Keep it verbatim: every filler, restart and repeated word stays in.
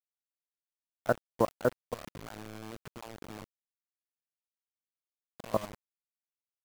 أسوأ أسوأ من مثل